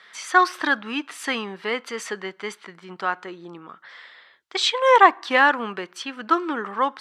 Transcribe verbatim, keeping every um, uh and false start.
ți s-au străduit să învețe să deteste din toată inima. Deși nu era chiar un bețiv, domnul Rob